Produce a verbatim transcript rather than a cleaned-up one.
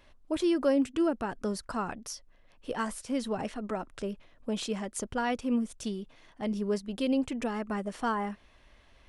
"What are you going to do about those cards?" he asked his wife abruptly when she had supplied him with tea and he was beginning to dry by the fire.